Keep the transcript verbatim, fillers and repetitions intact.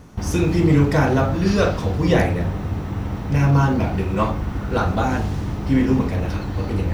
ซึ่งพี่ไม่รู้การรับเลือกของผู้ใหญ่เนี่ยหน้าบ้านแบบหนึ่งเนาะหลังบ้านพี่ไม่รู้เหมือนกันนะครับว่าเป็นยังไง